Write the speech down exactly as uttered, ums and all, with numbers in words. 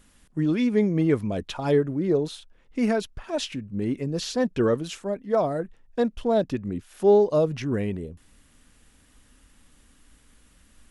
Relieving me of my tired wheels, he has pastured me in the center of his front yard and planted me full of geranium.